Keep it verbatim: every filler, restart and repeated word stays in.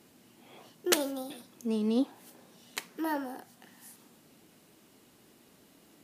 Nini. Nini. Mama.